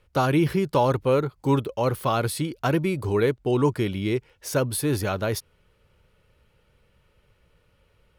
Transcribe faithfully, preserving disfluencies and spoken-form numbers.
تاریخی طور پر کرد اور فارسی عربی گھوڑے پولو کے لیے سب سے زیادہ